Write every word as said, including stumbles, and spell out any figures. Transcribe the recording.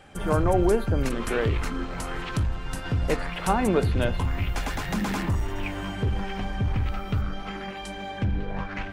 There are no wisdom in the grave. It's timelessness.